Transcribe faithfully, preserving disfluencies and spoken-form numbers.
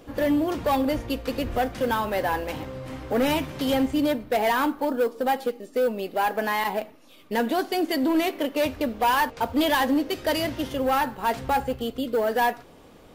तृणमूल कांग्रेस की टिकट पर चुनाव मैदान में है। उन्हें टीएमसी ने बहरामपुर लोकसभा क्षेत्र से उम्मीदवार बनाया है। नवजोत सिंह सिद्धू ने क्रिकेट के बाद अपने राजनीतिक करियर की शुरुआत भाजपा से की थी। दो हजार